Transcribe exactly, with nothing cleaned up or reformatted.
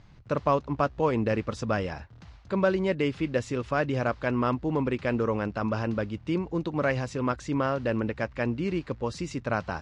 terpaut empat poin dari Persebaya. Kembalinya David da Silva diharapkan mampu memberikan dorongan tambahan bagi tim untuk meraih hasil maksimal dan mendekatkan diri ke posisi teratas.